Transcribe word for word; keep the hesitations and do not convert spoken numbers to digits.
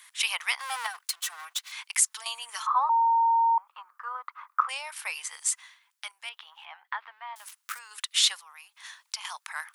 She had written a note to George explaining the whole in good, clear phrases and begging him, as a man of proved chivalry, to help her.